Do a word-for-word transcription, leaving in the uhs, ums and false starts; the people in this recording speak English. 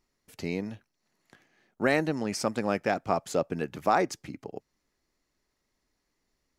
fifteen. Randomly, something like that pops up and it divides people.